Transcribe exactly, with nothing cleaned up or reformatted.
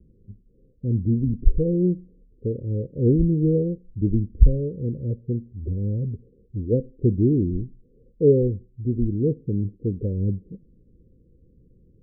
And do we pray for our own will? Do we tell, in essence, God what to do? Or do we listen for God's